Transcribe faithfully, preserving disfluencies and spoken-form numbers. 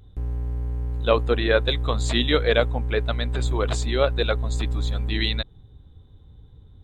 La autoridad del concilio era completamente subversiva de la constitución divina.